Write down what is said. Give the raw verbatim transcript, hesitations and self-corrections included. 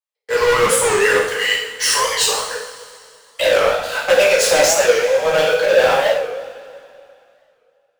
in order for you to be truly soccer? Yeah, I think it's fascinating. When I look at it,